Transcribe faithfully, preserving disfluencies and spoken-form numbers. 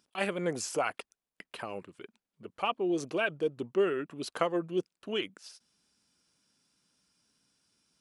I have an exact account of it. The papa was glad that the bird was covered with twigs.